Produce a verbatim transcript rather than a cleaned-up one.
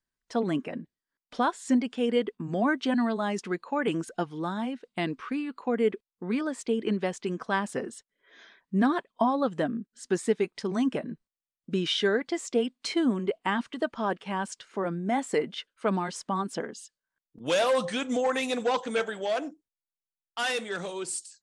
to Lincoln. Plus syndicated more generalized recordings of live and pre-recorded real estate investing classes, not all of them specific to Lincoln. Be sure to stay tuned after the podcast for a message from our sponsors. Well, good morning and welcome, everyone. I am your host,